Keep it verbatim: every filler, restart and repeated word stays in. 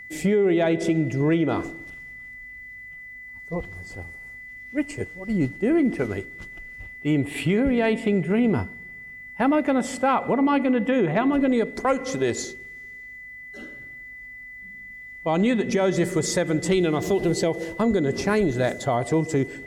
infuriating dreamer. I thought to myself, Richard, what are you doing to me? The infuriating dreamer. How am I going to start? What am I going to do? How am I going to approach this? Well, I knew that Joseph was seventeen, and I thought to myself, I'm going to change that title to